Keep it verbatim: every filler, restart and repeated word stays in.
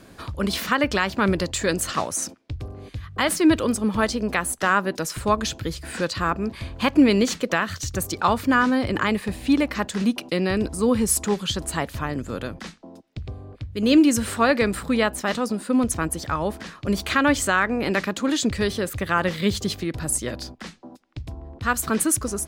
Und ich falle gleich mal mit der Tür ins Haus. Als wir mit unserem heutigen Gast David das Vorgespräch geführt haben, hätten wir nicht gedacht, dass die Aufnahme in eine für viele KatholikInnen so historische Zeit fallen würde. Wir nehmen diese Folge im Frühjahr zweitausendfünfundzwanzig auf und ich kann euch sagen, in der katholischen Kirche ist gerade richtig viel passiert. Papst Franziskus ist